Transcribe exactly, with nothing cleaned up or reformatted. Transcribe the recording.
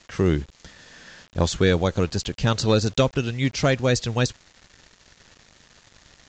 crew. Elsewhere, Waikato District Council has adopted a new trade waste and waste